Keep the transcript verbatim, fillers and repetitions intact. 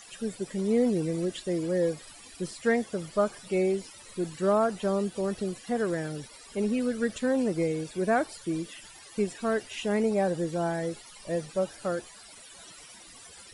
which was the communion in which they lived. The strength of Buck's gaze would draw John Thornton's head around, and he would return the gaze without speech, his heart shining out of his eyes as Buck's heart